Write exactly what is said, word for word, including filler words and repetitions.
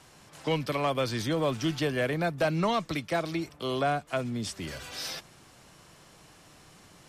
contra la decisió del jutge Llarena de no aplicar-li l'amnistia.